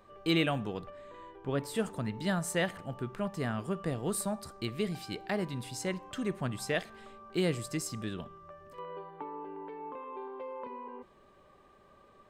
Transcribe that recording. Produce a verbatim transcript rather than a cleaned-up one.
et les lambourdes. Pour être sûr qu'on ait bien un cercle, on peut planter un repère au centre et vérifier à l'aide d'une ficelle tous les points du cercle et ajuster si besoin.